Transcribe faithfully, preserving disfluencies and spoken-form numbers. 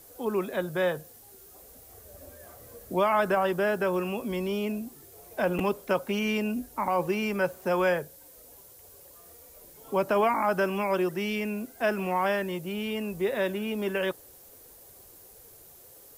أولو الألباب، وعد عباده المؤمنين المتقين عظيم الثواب، وتوعد المعرضين المعاندين بأليم العقاب.